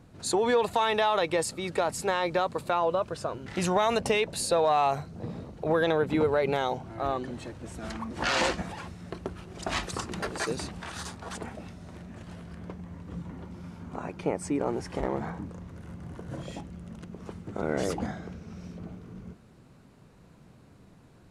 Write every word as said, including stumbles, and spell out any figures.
So we'll be able to find out, I guess, if he's got snagged up or fouled up or something. He's around the tape, so uh, we're gonna review it right now. All right, um, come check this out. See how this is. I can't see it on this camera. All right.